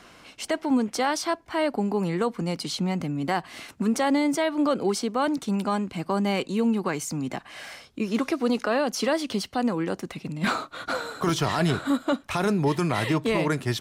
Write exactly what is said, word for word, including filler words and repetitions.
휴대폰 문자 샵 팔공공일로 보내주시면 됩니다. 문자는 짧은 건 오십 원, 긴 건 백 원의 이용료가 있습니다. 이렇게 보니까요. 지라시 게시판에 올려도 되겠네요. 그렇죠. 아니 다른 모든 라디오 프로그램 예. 게시판